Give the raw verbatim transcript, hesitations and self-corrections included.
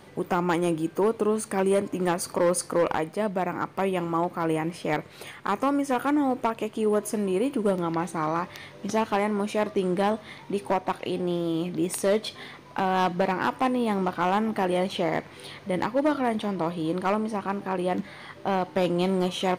utamanya gitu. Terus kalian tinggal scroll-scroll aja barang apa yang mau kalian share. Atau misalkan mau pakai keyword sendiri juga nggak masalah. Misal kalian mau share, tinggal di kotak ini di search uh, barang apa nih yang bakalan kalian share. Dan aku bakalan contohin kalau misalkan kalian uh, pengen nge-share